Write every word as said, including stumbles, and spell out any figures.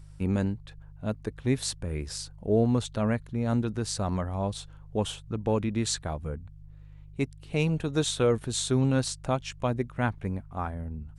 He meant at the cliff's base, almost directly under the summer house, was the body discovered. It came to the surface soon as touched by the grappling iron.